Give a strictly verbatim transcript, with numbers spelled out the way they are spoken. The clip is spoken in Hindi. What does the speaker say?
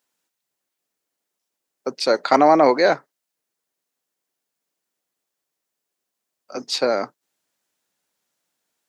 अच्छा, खाना-वाना हो गया? अच्छा।